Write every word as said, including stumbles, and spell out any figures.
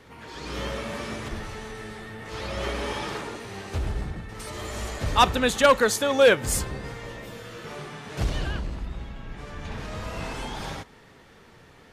Optimus Joker still lives.